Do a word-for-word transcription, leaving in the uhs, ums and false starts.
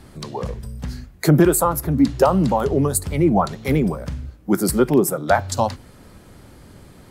in the world. Computer science can be done by almost anyone, anywhere, with as little as a laptop